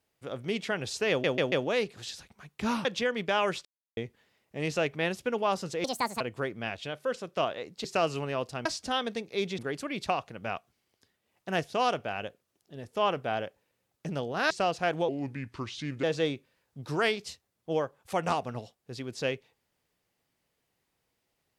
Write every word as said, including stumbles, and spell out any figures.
of me trying to stay awake. I was just like, my God, Jeremy Bowers. And he's like, man, it's been a while since A J Styles had a great match. And at first I thought, A J Styles is one of the all-time. Last time I think A J's great. So what are you talking about? And I thought about it, and I thought about it. And the last Styles had what would be perceived as a great or phenomenal, as he would say,